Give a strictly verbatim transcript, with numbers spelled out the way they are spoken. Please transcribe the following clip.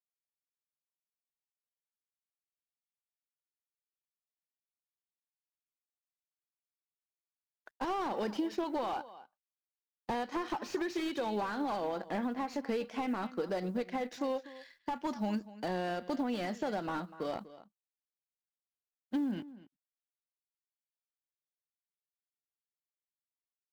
哦，我听说过，呃，它好是不是一种玩偶？然后它是可以开盲盒的，你会开出它不同呃不同颜色的盲盒。嗯